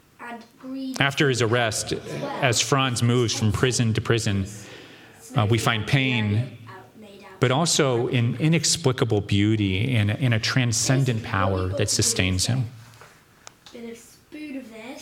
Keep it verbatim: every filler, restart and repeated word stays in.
After his arrest, as Franz moves from prison to prison, uh, we find pain, but also an inexplicable beauty and a, and a transcendent power that sustains him.